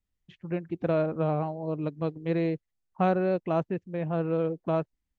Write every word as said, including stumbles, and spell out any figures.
student की तरह रहा हूँ, और लगभग मेरे हर क्लासेस में, हर क्लास